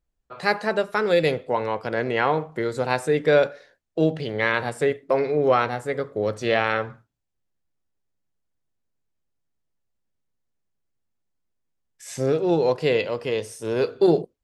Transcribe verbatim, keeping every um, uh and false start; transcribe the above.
它它的范围有点广哦，可能你要比如说它是一个物品啊，它是一动物啊，它是一个国家啊。食物，OK OK，食物。